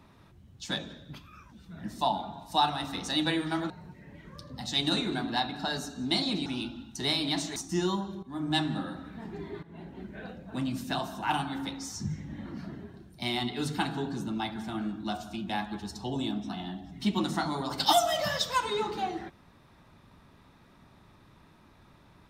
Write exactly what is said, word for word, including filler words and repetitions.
trip, and fall, flat on my face. Anybody remember that? Actually, I know you remember that because many of you today and yesterday still remember when you fell flat on your face. And it was kind of cool because the microphone left feedback, which was totally unplanned. People in the front row were like, oh my gosh, Pat, are you okay?